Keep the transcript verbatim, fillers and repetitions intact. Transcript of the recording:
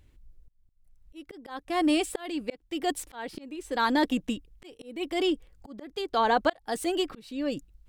इक गाह्कै ने साढ़ी व्यक्तिगत सफारशें दी सराह्ना कीती ते एह्दे करी कुदरती तौरा पर असें गी खुशी होई।